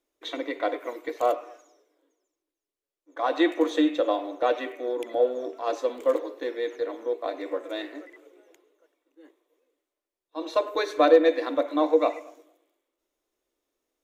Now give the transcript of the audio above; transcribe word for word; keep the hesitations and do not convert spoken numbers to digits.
शिक्षण के कार्यक्रम के साथ गाजीपुर से ही चला हूँ। गाजीपुर, मऊ, आजमगढ़ होते हुए फिर हम लोग आगे बढ़ रहे हैं। हम सबको इस बारे में ध्यान रखना होगा